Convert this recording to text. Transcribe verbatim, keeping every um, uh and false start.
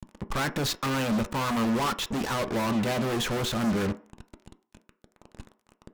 The practiced eye of the farmer watched the outlaw gather his horse under him.